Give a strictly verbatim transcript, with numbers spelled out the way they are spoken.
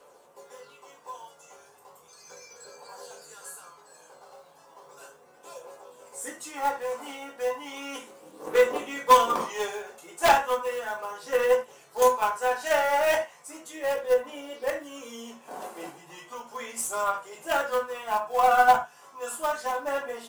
Si tu es béni, béni, béni du bon Dieu qui t'a donné à manger, faut partager. Si tu es béni, béni, béni du Tout-Puissant qui t'a donné à boire, ne sois jamais méchant.